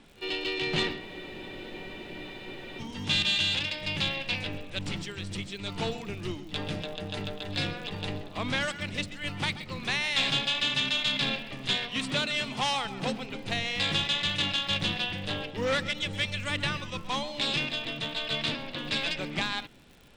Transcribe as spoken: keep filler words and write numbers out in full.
The teacher is teaching the golden rule, American history and practical math. You study them hard and hoping to pass, working your fingers right down to the bone. The guy